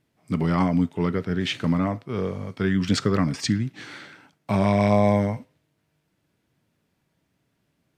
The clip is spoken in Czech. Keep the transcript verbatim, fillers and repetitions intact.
nebo já a můj kolega, tehdejší kamarád, který už dneska teda nestřílí. A